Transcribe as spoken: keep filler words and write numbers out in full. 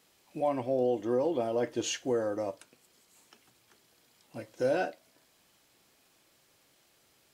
one hole drilled. I like to square it up like that.